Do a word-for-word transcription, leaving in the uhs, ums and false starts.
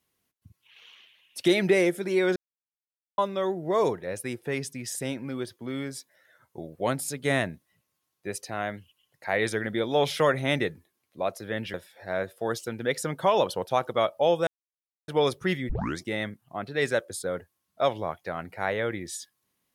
It's game day for the Arizona on the road as they face the Saint Louis Blues once again. This time, the Coyotes are going to be a little short-handed. Lots of injuries have forced them to make some call-ups. We'll talk about all that as well as preview this game on today's episode of Locked On Coyotes.